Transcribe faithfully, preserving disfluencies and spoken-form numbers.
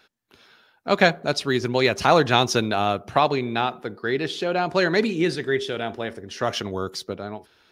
Okay, that's reasonable. Yeah, Tyler Johnson, uh, probably not the greatest showdown player. Maybe he is a great showdown player if the construction works, but I don't